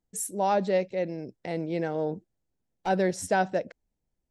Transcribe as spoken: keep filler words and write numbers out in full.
logic and, and, you know, other stuff that